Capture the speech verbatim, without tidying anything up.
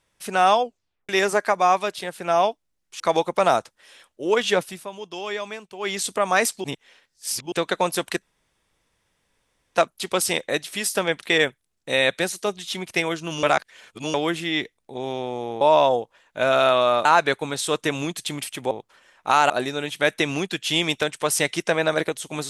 Final, beleza, acabava, tinha final, acabou o campeonato. Hoje a FIFA mudou e aumentou isso para mais clubes. Então o que aconteceu? Porque tá, tipo assim, é difícil também, porque é, pensa o tanto de time que tem hoje no mundo. No mundo hoje o futebol, a Arábia começou a ter muito time de futebol. A Ara- ali no Oriente Médio tem muito time, então, tipo assim, aqui também na América do Sul começou